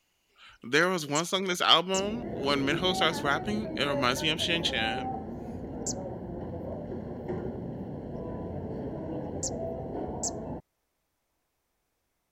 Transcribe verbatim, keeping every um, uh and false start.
There was one song in this album, when Minho starts rapping, it reminds me of Shin Chan.